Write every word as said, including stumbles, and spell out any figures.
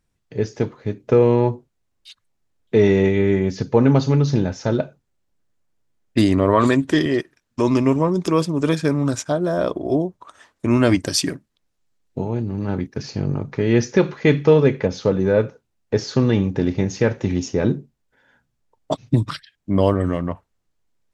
Este objeto eh, se pone más o menos en la sala. Y normalmente, donde normalmente lo vas a encontrar es en una sala o en una habitación. O en una habitación, ok. Este objeto de casualidad es una inteligencia artificial. No, no, no, no.